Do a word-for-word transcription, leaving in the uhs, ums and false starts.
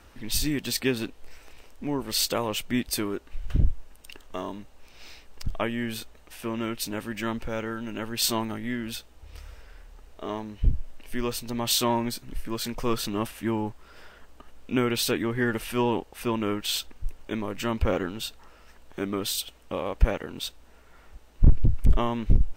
you can see it just gives it more of a stylish beat to it. Um, I use fill notes in every drum pattern and every song I use. Um, if you listen to my songs, if you listen close enough, you'll notice that you'll hear the fill fill notes in my drum patterns, in most uh, patterns. Um,